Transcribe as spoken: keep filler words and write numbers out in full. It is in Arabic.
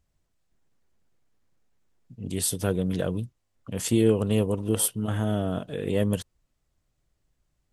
دي صوتها جميل قوي. في اغنية برضو اسمها يامر.